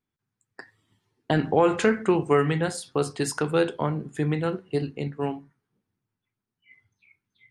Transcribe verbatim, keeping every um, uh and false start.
An altar to Verminus was discovered on Viminal Hill in Rome.